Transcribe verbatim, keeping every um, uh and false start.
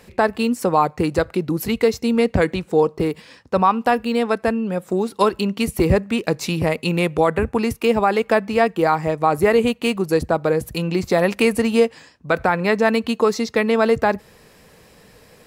तारकीन सवार थे जबकि दूसरी कश्ती में चौंतीस थे। तमाम तारकीन वतन महफूज और इनकी सेहत भी अच्छी है। इन्हें बॉर्डर पुलिस के हवाले कर दिया गया है। वाज़िया रहे कि गुज़श्ता बरस इंग्लिश चैनल के ज़रिए बरतानिया जाने की कोशिश करने वाले तारकीन